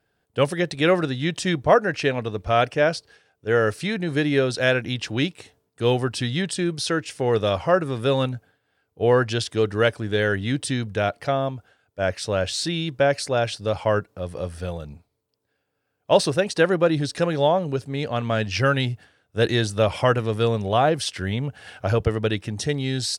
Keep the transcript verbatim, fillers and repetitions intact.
Don't forget to get over to the YouTube partner channel to the podcast. There are a few new videos added each week. Go over to YouTube, search for The Heart of a Villain, or just go directly there, youtube.com backslash C backslash The Heart of a Villain. Also, thanks to everybody who's coming along with me on my journey that is the Heart of a Villain live stream. I hope everybody continues